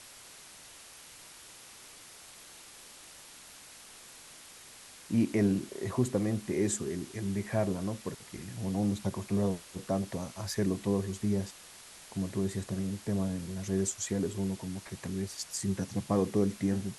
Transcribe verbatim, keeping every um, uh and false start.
Y el, eh, justamente eso, el, el dejarla, ¿no? Porque uno, uno está acostumbrado tanto a a hacerlo todos los días, como tú decías también, el tema de las redes sociales, uno como que tal vez se siente atrapado todo el tiempo